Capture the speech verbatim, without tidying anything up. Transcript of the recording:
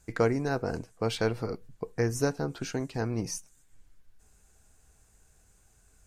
بیگاری نبند، با شرف و عزتم توشون کم نیست.